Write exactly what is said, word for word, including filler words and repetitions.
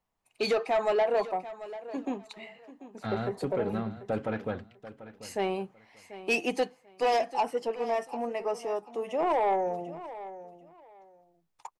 Y yo que amo la ropa. Es Ah, perfecto para súper, mí. no, tal para cual, tal para cual. Sí. ¿Y, y tú, tú has hecho alguna vez como un negocio tuyo o,